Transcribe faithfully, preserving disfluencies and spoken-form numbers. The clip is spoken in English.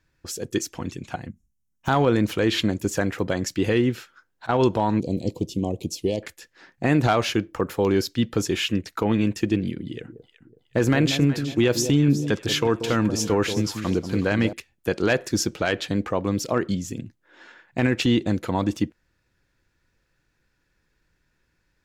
at this point in time. How will inflation and the central banks behave? How will bond and equity markets react? And how should portfolios be positioned going into the new year? As mentioned, we have seen that the short-term distortions from the pandemic that led to supply chain problems are easing. Energy and commodity